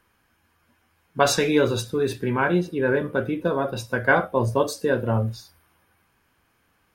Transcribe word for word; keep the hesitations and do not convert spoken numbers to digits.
Va seguir els estudis primaris i de ben petita va destacar pels dots teatrals.